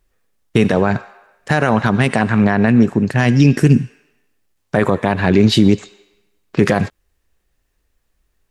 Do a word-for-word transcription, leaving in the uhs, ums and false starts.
เพียงแต่ว่าถ้าเราทำให้การทำงานนั้นมีคุณค่ายิ่งขึ้นไปกว่าการหาเลี้ยงชีวิตคือการ